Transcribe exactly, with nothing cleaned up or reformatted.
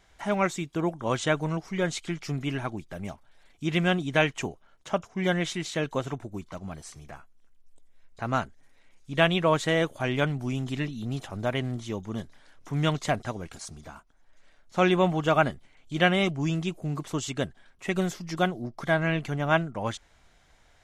사용할 수 있도록 러시아군을 훈련시킬 준비를 하고 있다며 이르면 이달 초 첫 훈련을 실시할 것으로 보고 있다고 말했습니다. 다만 이란이 러시아에 관련 무인기를 이미 전달했는지 여부는 분명치 않다고 밝혔습니다. 설리번 보좌관은 이란의 무인기 공급 소식은 최근 수주간 우크라이나를 겨냥한 러시아